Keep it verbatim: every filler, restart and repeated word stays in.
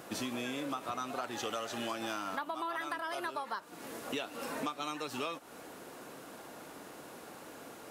Di sini makanan tradisional semuanya. Napa mau antara lain apa, Pak? Ya, makanan tradisional